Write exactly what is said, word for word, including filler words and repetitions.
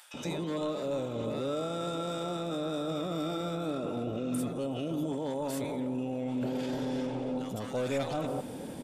آباؤهم فهم غافلون. لقد حق